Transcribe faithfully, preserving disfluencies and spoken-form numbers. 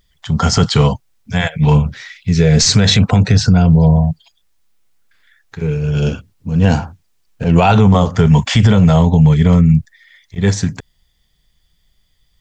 좀 갔었죠. 네, 뭐 이제 스매싱 펑키스나 뭐 그 뭐냐 락 음악들 뭐 키드락 나오고 뭐 이런 이랬을